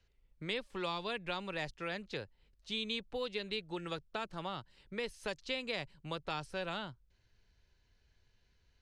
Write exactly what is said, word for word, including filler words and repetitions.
में flower drum restaurant च चीनी भोजन दी गुणवत्ता थमां में सच्चें गै मतासर आं।